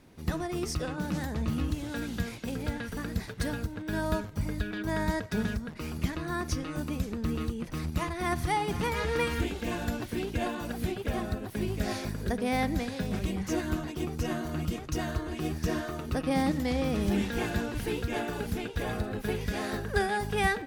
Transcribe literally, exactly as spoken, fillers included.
Nobody's gonna hear me if I don't open the door. Kinda hard to believe, gotta have faith in me. Freak out, freak out, freak out, freak out. Look at me. Get down, get down, get down, get down. Look at me. Freak out, freak out, freak out, freak out. Look at